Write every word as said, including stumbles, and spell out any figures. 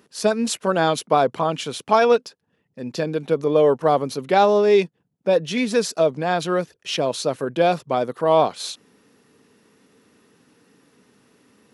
Sentence pronounced by Pontius Pilate, intendant of the lower province of Galilee, that Jesus of Nazareth shall suffer death by the cross.